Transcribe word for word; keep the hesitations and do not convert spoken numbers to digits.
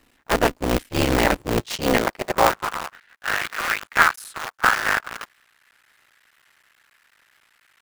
ad alcuni film e alcuni cinema che devolvono eh, il loro incasso al,